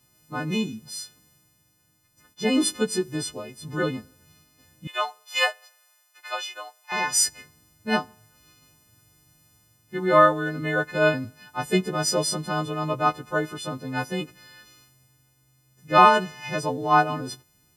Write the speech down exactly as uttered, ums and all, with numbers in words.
My means. James puts it this way, it's brilliant. You don't get because you don't ask. Now, here we are, we're in America, and I think to myself sometimes when I'm about to pray for something, I think God has a lot on His